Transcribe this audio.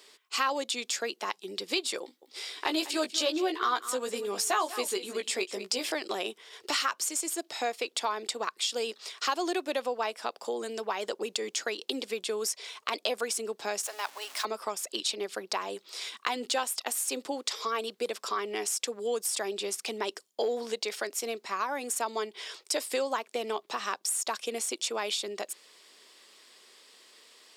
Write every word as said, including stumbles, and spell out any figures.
how would you treat that individual? And if your genuine answer within yourself is that you would treat them differently, perhaps this is the perfect time to actually have a little bit of a wake-up call in the way that we do treat individuals and every single person that we come across each and every day. And just a simple, tiny bit of kindness towards strangers can make all the difference in empowering someone to feel like they're not perhaps stuck in a situation that's